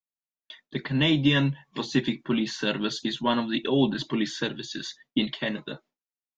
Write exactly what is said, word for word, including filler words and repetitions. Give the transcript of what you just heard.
The Canadian Pacific Police Service is one of the oldest police services in Canada.